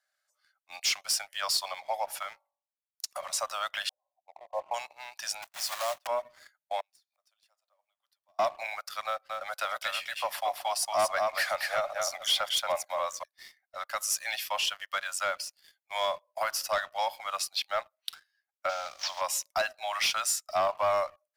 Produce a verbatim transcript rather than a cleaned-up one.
Und schon ein bisschen wie aus so einem Horrorfilm. Aber das hatte wirklich unten diesen Isolator und natürlich hatte er auch eine gute Beatmung mit drin, damit er wirklich hyperfokus arbeiten kann. Ja, als ein Geschäftsmann oder so. Also kannst du es ähnlich vorstellen wie bei dir selbst. Nur heutzutage brauchen wir das nicht mehr. Äh, sowas altmodisches, aber